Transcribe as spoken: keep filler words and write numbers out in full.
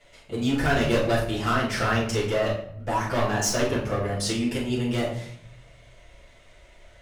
And you kind of get left behind trying to get back on that stipend program so you can even get